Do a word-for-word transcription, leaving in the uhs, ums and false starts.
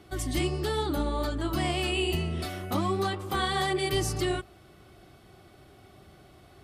Jingle all the way. Oh, what fun it is to